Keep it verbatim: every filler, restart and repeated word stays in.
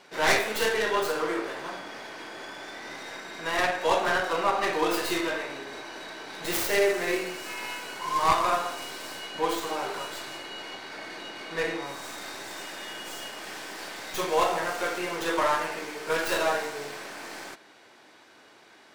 Bright future के लिए बहुत ज़रूरी होता है ना। मैं बहुत मेहनत करूँगा अपने गोल्स अचीव करने के लिए, जिससे मेरी माँ का बोझ थोड़ा हल्का हो सके। मेरी माँ जो बहुत मेहनत करती है मुझे पढ़ाने के लिए, घर चला रही है,